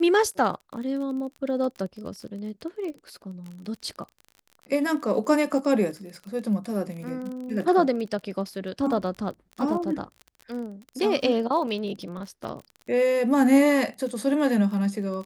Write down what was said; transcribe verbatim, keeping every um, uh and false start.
見ました。あれはアマプラだった気がする。ネットフリックスかな、どっちか。え、なんかお金かかるやつですか？それともタダで見うれる？ーん、タダで見た気がする。たあ、だだ、た、ただあ、ただ。うん。で、あ、映画を見に行きました。えー、まあね、ちょっとそれまでの話がわ